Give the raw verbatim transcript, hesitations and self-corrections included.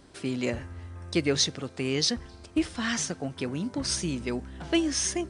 Filha, que Deus te proteja e faça com que o impossível venha sempre